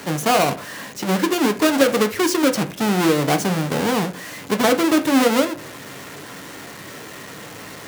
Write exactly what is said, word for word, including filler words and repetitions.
그래서 지금 흑인 유권자들의 표심을 잡기 위해 나섰는데요. 이 바이든 대통령은